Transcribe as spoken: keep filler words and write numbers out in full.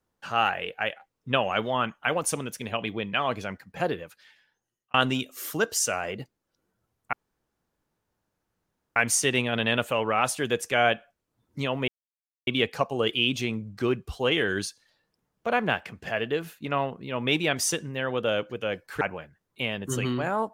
high. I no, I want I want someone that's going to help me win now because I'm competitive. On the flip side, I'm sitting on an N F L roster that's got, you know, maybe, maybe a couple of aging good players, but I'm not competitive. You know, you know, maybe I'm sitting there with a with a Godwin, and it's mm-hmm. like, well,